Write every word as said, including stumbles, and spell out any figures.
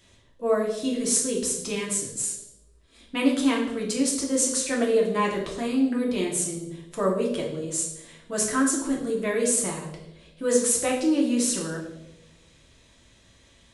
or he who sleeps dances. Many camp, reduced to this extremity of neither playing nor dancing, for a week at least, was consequently very sad. He was expecting a usurer,